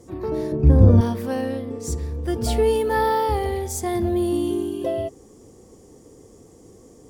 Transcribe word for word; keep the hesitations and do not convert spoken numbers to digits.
The lovers, the dreamers, and me.